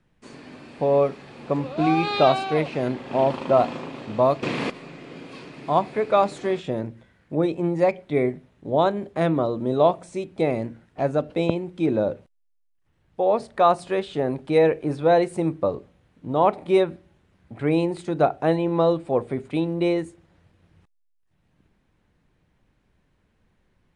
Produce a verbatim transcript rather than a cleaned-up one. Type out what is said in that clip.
for complete castration of the buck. After castration, we injected one milliliter meloxicam as a painkiller. Post-castration care is very simple. Not give grains to the animal for fifteen days.